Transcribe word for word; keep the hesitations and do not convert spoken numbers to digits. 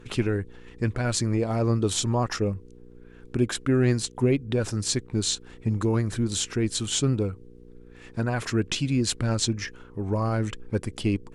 particular in passing the island of Sumatra, but experienced great death and sickness in going through the Straits of Sunda, and after a tedious passage arrived at the Cape